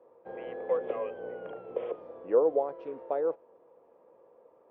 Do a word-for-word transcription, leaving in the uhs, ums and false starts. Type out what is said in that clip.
Lead port nose. You're watching fire.